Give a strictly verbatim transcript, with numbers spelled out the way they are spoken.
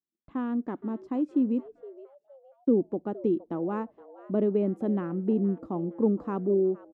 ทางกลับมาใช้ชีวิตสู่ปกติแต่ว่าบริเวณสนามบินของกรุงคาบู